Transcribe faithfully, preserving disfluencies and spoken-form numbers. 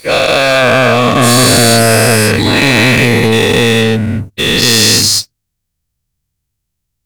Goblin is